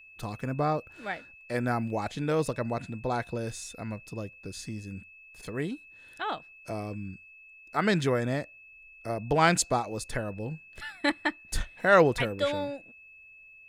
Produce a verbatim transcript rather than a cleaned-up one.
talking about. Right. And I'm watching those. Like I'm watching The Blacklist. I'm up to like the season three. Oh. Um, I'm enjoying it. Uh, Blind Spot was terrible. terrible, terrible I don't show.